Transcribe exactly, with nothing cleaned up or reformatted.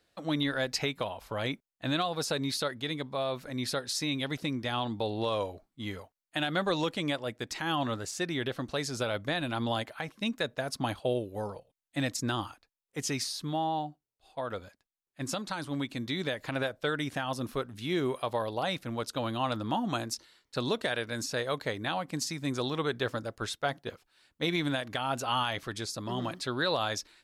when you're at takeoff, right? And then all of a sudden you start getting above and you start seeing everything down below you. And I remember looking at like the town or the city or different places that I've been, and I'm like, I think that that's my whole world. And it's not. It's a small part of it. And sometimes when we can do that, kind of that thirty thousand foot view of our life and what's going on in the moments, to look at it and say, okay, now I can see things a little bit different, that perspective, maybe even that God's eye for just a moment, mm-hmm. to realize